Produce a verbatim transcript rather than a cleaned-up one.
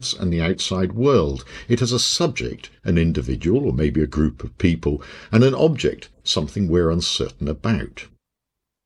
and the outside world. It has a subject, an individual or maybe a group of people, and an object, something we're uncertain about.